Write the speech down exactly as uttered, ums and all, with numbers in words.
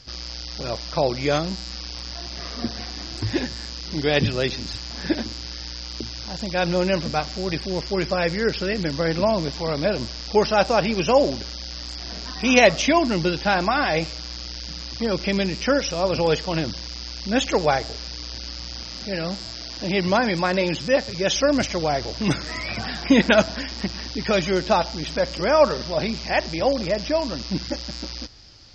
well, called young. Congratulations. I think I've known them for about forty-four, forty-five years, so they've been very long before I met him. Of course, I thought he was old. He had children by the time I, you know, came into church, so I was always calling him Mister Waggle. You know, and he'd remind me, my name's Vic. Yes, sir, Mister Waggle. You know, because you were taught to respect your elders. Well, he had to be old. He had children.